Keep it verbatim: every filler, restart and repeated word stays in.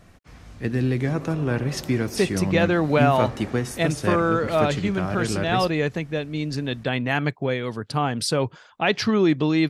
ed è legata alla respirazione. Fit together well. Infatti questa and for uh, human personality, I think that means in a dynamic way over time. So I truly believe